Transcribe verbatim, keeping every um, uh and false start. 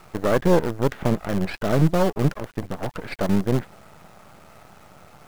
Die Seite wird von einem Steinbau und aus dem Barock stammenden